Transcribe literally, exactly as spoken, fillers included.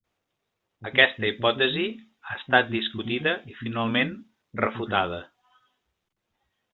Aquesta hipòtesi ha estat discutida i finalment refutada.